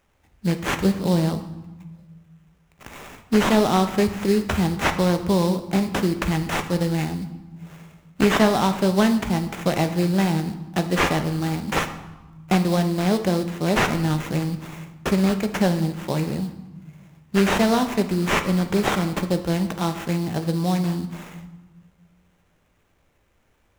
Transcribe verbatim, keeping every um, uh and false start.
mixed with oil. You shall offer three-tenths for a bull and two-tenths for the ram. You shall offer one-tenth for every lamb of the seven lambs, and one male goat for a sin offering, to make atonement for you. You shall offer these in addition to the burnt offering of the morning